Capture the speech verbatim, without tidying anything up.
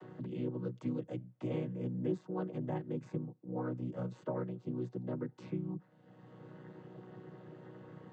be able to do it again in this one, and that makes him worthy of starting. He was the number two